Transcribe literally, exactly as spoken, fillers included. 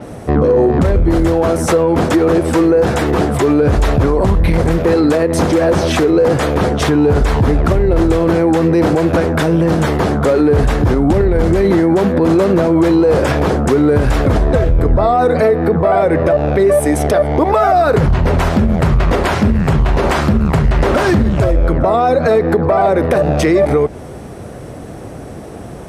Oh baby, you are so beautiful, full. You're okay until let's just chill, chill. नी कళ్ళल्लोने उंदी मोंत कल, कल. नी ಒಳ್ಳೆಗೆ ಈ ಒಂಪುಲ್ಲ ನವಿಲ್ಲ, ವಿಲ್ಲ. एक बार एक बार टप्पे से स्टेप मार. एक बार एक बार तंजे रो.